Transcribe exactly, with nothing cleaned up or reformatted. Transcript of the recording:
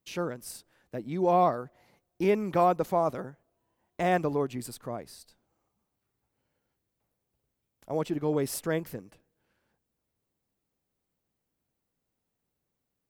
assurance that you are in God the Father and the Lord Jesus Christ. I want you to go away strengthened.